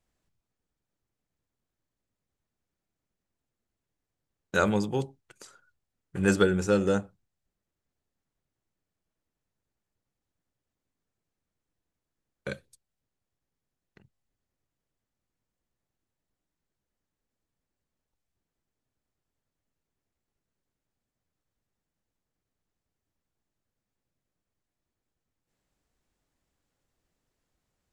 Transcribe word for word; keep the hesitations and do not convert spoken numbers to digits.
لا مظبوط. بالنسبة للمثال ده.